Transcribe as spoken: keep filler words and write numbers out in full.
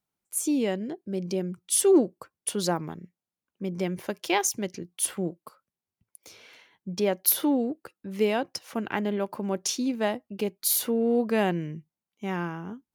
ziehen mit dem Zug zusammen, mit dem Verkehrsmittel Zug. Der Zug wird von einer Lokomotive gezogen. Ja,